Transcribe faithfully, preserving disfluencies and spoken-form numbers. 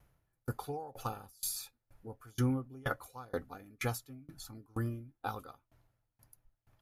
The chloroplasts were presumably acquired by ingesting some green alga.